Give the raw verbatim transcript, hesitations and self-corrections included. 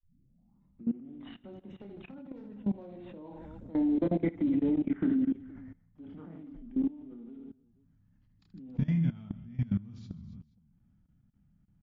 But like I said, you try to do everything by yourself, and you're going to get these injuries. There's nothing you can do. Or, you know. Dana, Dana, listen.